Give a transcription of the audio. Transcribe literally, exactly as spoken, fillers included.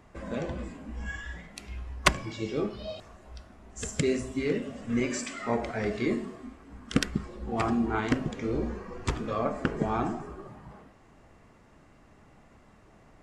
zero space দিয়ে next hop ID one nine two dot one